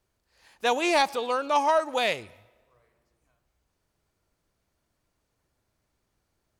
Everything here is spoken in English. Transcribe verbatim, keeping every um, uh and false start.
that we have to learn the hard way.